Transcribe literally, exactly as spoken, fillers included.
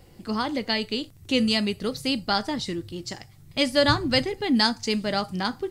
गुहार लगाई गई कि नियमित रूप से बाजार शुरू किए जाए। इस दौरान वेदर पर नाग चैम्बर ऑफ नागपुर